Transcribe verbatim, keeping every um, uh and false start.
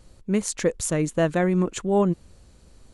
Miss Tripp says they're very much worn.